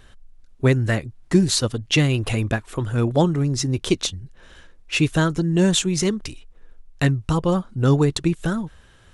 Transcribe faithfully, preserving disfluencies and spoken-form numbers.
When that goose of a Jane came back from her wanderings in the kitchen, she found the nurseries empty, and Baba nowhere to be found.